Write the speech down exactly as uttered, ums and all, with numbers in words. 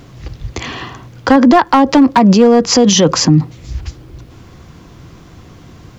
Когда атом отделается Джексон?